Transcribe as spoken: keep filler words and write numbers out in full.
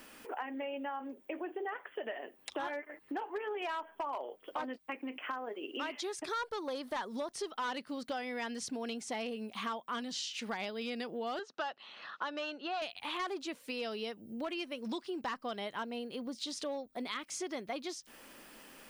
I mean, um, it was an accident, so I, not really our fault I, on a technicality. I just can't believe that. Lots of articles going around this morning saying how un-Australian it was. But, I mean, yeah, how did you feel? Yeah, what do you think? Looking back on it, I mean, it was just all an accident. They just...